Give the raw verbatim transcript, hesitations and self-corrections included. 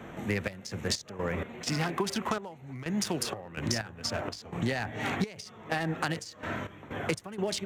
the events of this story. It goes through quite a lot of mental torment yeah. in this episode. Yeah. Yes. Um, and it's it's funny watching